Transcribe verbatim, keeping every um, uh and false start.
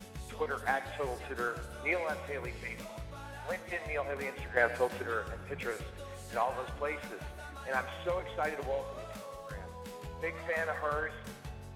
Twitter at Total Tutor, Neil S. Haley Facebook, LinkedIn, Neil Haley, Instagram, Total Tutor, and Pinterest, and all those places. And I'm so excited to welcome you to the program. Big fan of hers.